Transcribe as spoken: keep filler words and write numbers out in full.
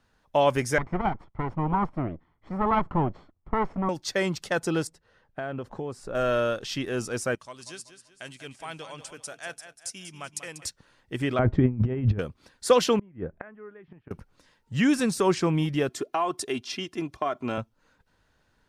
of Exactly That, Personal Mastery. She's a life coach, personal change catalyst, and of course, uh, she is a psychologist. And you can find her on Twitter at T Matent if you'd like to engage her. Social media and your relationship. Using social media to out a cheating partner